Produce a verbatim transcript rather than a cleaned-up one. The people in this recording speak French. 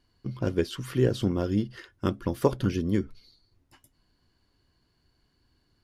avait soufflé à son mari un plan fort ingénieux.